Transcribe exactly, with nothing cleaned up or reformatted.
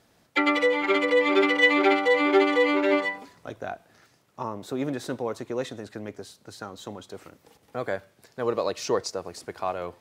Like that. Um, so even just simple articulation things can make this, this sound so much different. Okay. Now what about like short stuff like spiccato?